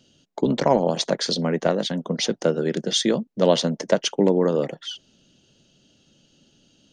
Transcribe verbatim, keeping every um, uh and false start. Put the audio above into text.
Controla les taxes meritades en concepte d'habilitació de les entitats col·laboradores.